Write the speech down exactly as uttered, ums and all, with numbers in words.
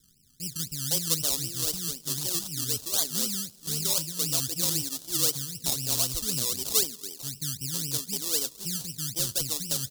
Otro camino es cincuenta y seis y doce años, uno con no peor inducidos al trabajo con adolescentes.